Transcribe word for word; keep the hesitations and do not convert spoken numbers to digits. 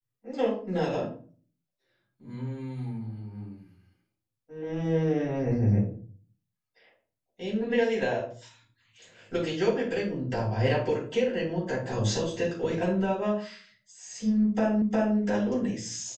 No, nada. Mm, Mm, en realidad, lo que yo me preguntaba era por qué remota causa usted hoy andaba sin pan pantalones.